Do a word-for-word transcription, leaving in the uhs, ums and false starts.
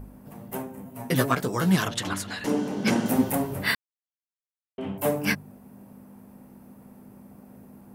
இந்த படத்தை உடனே ஆரம்பிச்சுக்கலாம் சொன்னாரு.